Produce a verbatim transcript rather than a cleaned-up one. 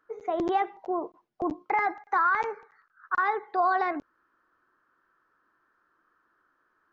செய்ய குற்றத்தால் தோழர்கள்